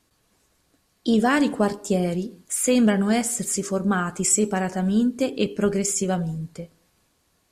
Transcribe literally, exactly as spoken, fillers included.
I vari quartieri sembrano essersi formati separatamente e progressivamente.